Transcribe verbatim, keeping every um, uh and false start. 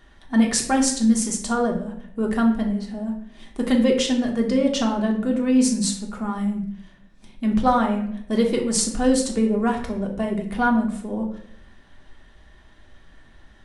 and expressed to Missus Tulliver, who accompanied her, the conviction that the dear child had good reasons for crying, implying that if it was supposed to be the rattle that baby clamoured for,